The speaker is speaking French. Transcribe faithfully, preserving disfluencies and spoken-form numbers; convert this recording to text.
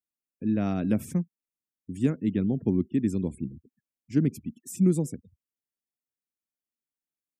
la, la faim vient également provoquer des endorphines. Je m'explique. Si nos ancêtres